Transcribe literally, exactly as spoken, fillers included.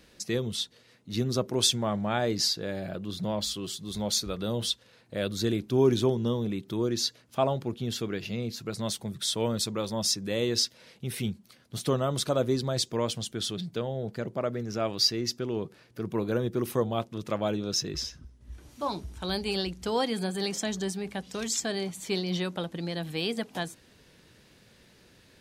temos de nos aproximar mais é, dos, nossos, dos nossos cidadãos, é, dos eleitores ou não eleitores, falar um pouquinho sobre a gente, sobre as nossas convicções, sobre as nossas ideias, enfim, nos tornarmos cada vez mais próximos às pessoas. Então, eu quero parabenizar vocês pelo, pelo programa e pelo formato do trabalho de vocês. Bom, falando em eleitores, nas eleições de dois mil e quatorze, o senhor se elegeu pela primeira vez, deputado